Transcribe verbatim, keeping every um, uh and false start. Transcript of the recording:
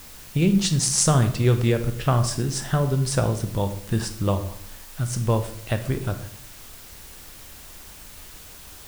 The ancient society of the upper classes held themselves above this law, as above every other.